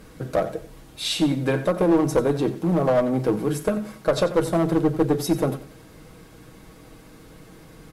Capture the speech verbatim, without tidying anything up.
dreptate. Și dreptatea nu înțelege până la o anumită vârstă că acea persoană trebuie pedepsită